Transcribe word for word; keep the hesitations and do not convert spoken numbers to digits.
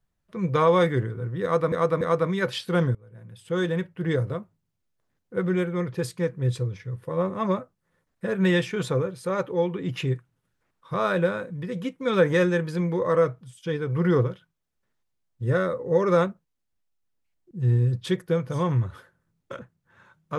dava görüyorlar. Bir adam adam adamı yatıştıramıyorlar yani. Söylenip duruyor adam. Öbürleri de onu teskin etmeye çalışıyor falan ama her ne yaşıyorsalar saat oldu iki. Hala bir de gitmiyorlar. Geldiler bizim bu ara şeyde duruyorlar. Ya oradan e, çıktım, tamam mı?